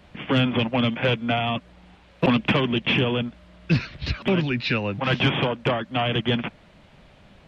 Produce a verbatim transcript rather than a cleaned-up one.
friends on when I'm heading out, when I'm totally chilling. totally when I, chilling. When I just saw Dark Knight again.